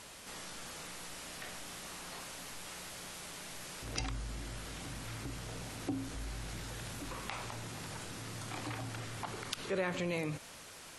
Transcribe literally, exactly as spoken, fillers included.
Good afternoon.